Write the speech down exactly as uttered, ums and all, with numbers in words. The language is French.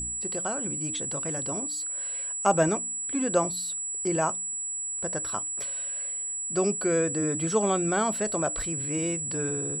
et cetera. Je lui ai dit que j'adorais la danse. Ah ben non, plus de danse. Et là, patatras. Donc, euh, de, du jour au lendemain, en fait, on m'a privée de